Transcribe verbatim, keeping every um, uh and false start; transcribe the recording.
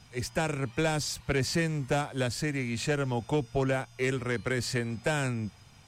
Star Plus presenta la serie Guillermo Coppola, El Representante.